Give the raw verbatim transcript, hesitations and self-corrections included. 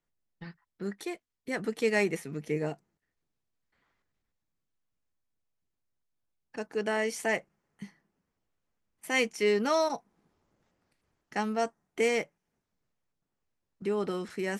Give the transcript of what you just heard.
あ、武家、いや、武家がいいです、武家が。拡大したい最中の頑張って領土を増や